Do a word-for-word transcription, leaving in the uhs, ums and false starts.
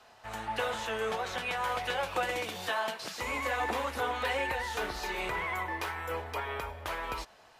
都是我想要的回答，心跳不同每个瞬息。